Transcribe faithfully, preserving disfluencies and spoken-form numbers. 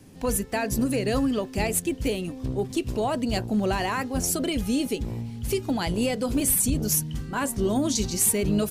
Depositados no verão em locais que tenham ou que podem acumular água sobrevivem. Ficam ali adormecidos, mas longe de serem inofensivos.